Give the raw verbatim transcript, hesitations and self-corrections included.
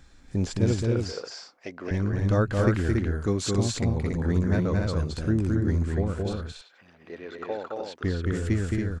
Instead, Instead of this, a green, green dark, dark figure, figure goes skulking over green meadows and through the green forest. And it is called the spirit of fear. fear.